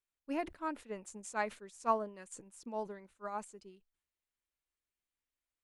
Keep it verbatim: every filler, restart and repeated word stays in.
We had confidence in Cypher's sullenness and smoldering ferocity.